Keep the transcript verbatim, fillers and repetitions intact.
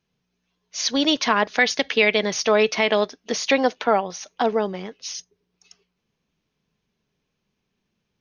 Sweeney Todd first appeared in a story titled "The String of Pearls: A Romance".